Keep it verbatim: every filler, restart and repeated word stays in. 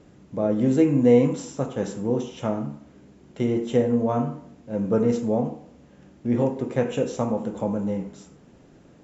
By using names such as Rose Chan, Teh Cheang Wan and Bernice Wong, we hope to capture some of the common names.